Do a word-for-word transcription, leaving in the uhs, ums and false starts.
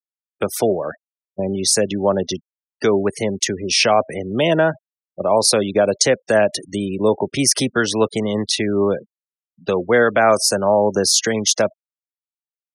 before, and you said you wanted to go with him to his shop in Mana, but also you got a tip that the local peacekeepers looking into the whereabouts and all this strange stuff